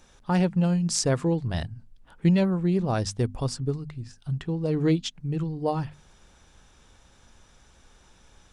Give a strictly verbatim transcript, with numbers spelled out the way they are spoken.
I have known several men who never realized their possibilities until they reached middle life.